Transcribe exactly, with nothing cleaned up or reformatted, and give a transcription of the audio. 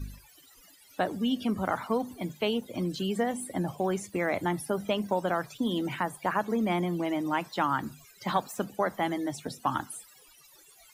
But we can put our hope and faith in Jesus and the Holy Spirit. And I'm so thankful that our team has godly men and women like John to help support them in this response.